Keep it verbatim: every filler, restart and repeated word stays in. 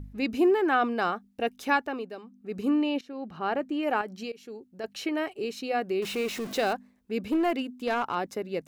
विभिन्ननाम्ना प्रख्यातमिदं विभिन्नेषु भारतीयराज्येषु दक्षिण एशियादेशेषु च विभिन्नरीत्या आचर्यते।